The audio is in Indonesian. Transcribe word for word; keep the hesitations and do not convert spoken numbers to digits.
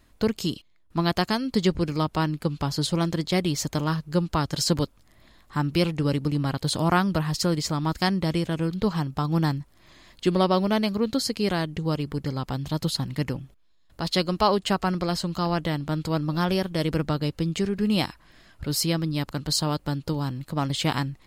Turki mengatakan tujuh puluh delapan gempa susulan terjadi setelah gempa tersebut. Hampir dua ribu lima ratus orang berhasil diselamatkan dari reruntuhan bangunan. Jumlah bangunan yang runtuh sekira dua ribu delapan ratusan gedung. Pasca gempa, ucapan belasungkawa dan bantuan mengalir dari berbagai penjuru dunia. Rusia menyiapkan pesawat bantuan kemanusiaan